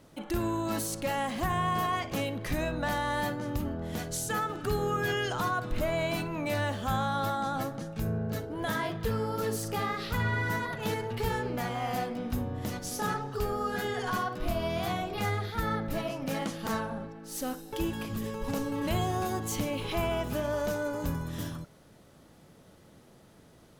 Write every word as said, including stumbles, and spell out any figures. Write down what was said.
Du skal have en købmand, som guld og penge har. Nej, du skal have en købmand, som guld og penge har, penge har. Så gik hun ned til havet.